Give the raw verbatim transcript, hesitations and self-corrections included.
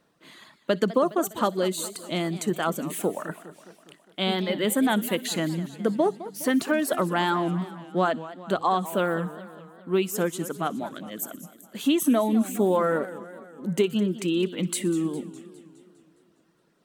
But the book was published in two thousand four, and it is a nonfiction. The book centers around what the author researches about Mormonism. He's known for digging deep into